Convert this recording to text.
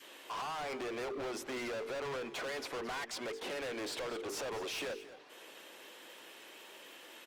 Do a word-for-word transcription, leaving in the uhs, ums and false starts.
behind, and it was the uh, veteran transfer Max McKinnon who started to settle the ship.